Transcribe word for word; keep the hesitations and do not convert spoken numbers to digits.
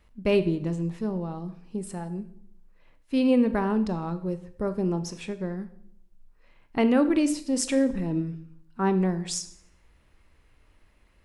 "Baby doesn't feel well," he said, feeding the brown dog with broken lumps of sugar. "And nobody's to disturb him. I'm nurse."